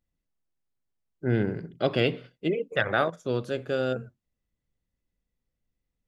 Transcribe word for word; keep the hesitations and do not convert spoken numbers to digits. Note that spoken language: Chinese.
嗯，OK，因为讲到说这个。